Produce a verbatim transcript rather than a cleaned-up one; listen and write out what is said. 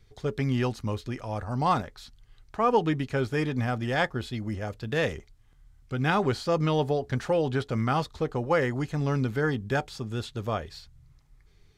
clipping yields mostly odd harmonics, probably because they didn't have the accuracy we have today. But now with sub-millivolt control just a mouse click away, we can learn the very depths of this device.